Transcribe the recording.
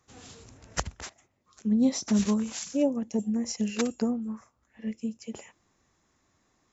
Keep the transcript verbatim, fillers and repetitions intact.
мне с тобой я вот одна сижу дома родители